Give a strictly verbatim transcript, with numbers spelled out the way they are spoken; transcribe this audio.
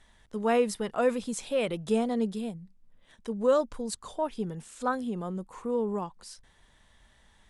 The waves went over his head again and again. The whirlpools caught him and flung him on the cruel rocks.